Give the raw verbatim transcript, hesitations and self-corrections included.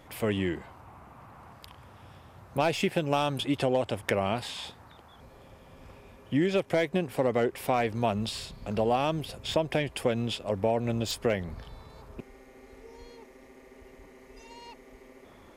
for you. My sheep and lambs eat a lot of grass. Ewes are pregnant for about five months and the lambs, sometimes twins, are born in the spring.